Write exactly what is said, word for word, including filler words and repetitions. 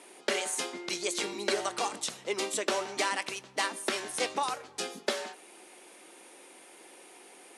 Tres dies i un milió d'acords, en un segon i ara crida sense por.